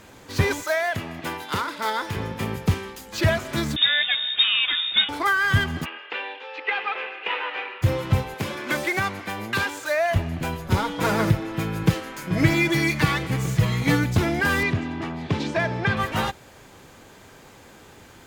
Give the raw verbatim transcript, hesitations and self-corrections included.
She said, uh-huh, just as climb together. Looking up, I said, uh-huh, maybe I could see you tonight. She said, never.